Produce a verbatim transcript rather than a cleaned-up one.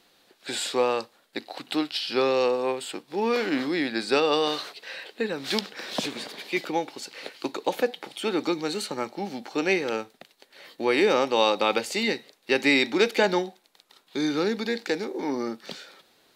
Que ce soit les couteaux de chasse, oui, oui, les arcs, les lames doubles. Je vais vous expliquer comment procéder. Donc en fait, pour tuer le Gogmazos en un coup, vous prenez, euh, vous voyez, hein, dans, dans la Bastille, il y a des boulets de canon. Et dans les boulets de canon, euh,